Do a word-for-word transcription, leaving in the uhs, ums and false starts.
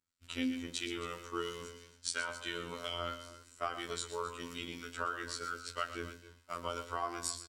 Can you continue to improve? Staff do uh, fabulous work in meeting the targets that are expected uh, by the province.